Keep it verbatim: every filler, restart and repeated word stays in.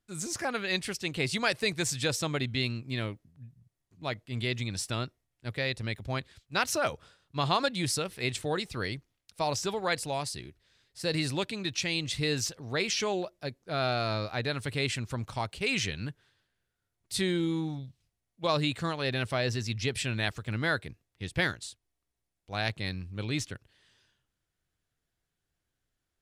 this is kind of an interesting case. You might think this is just somebody being, you know, like engaging in a stunt, okay, to make a point. Not so. Muhammad Yusuf, age forty-three, filed a civil rights lawsuit, said he's looking to change his racial uh, identification from Caucasian to, well, he currently identifies as Egyptian and African American. His parents, black and Middle Eastern.